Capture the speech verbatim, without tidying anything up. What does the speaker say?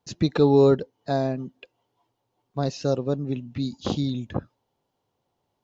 Speak a word, and my servant will be healed.